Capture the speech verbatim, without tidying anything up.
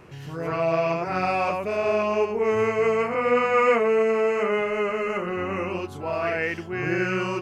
From out the world's wide will